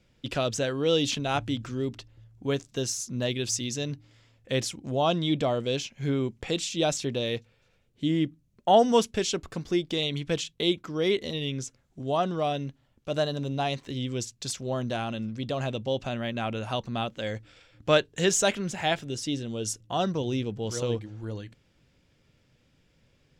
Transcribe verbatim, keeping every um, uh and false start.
Cubs that really should not be grouped with this negative season. It's one, Yu Darvish, who pitched yesterday. He almost pitched a complete game. He pitched eight great innings, one run, but then in the ninth, he was just worn down, and we don't have the bullpen right now to help him out there. But his second half of the season was unbelievable. Really, so really.